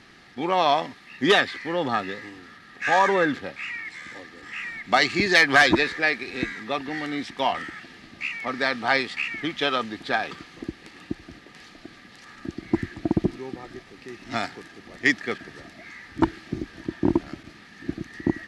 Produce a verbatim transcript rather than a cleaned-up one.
Puro, yes, Puro Bhage, for welfare. By his advice, just like Gargamuni is called, for the advice, future of the child. Puro Bhage toke hit korte pare. Hit korte pare.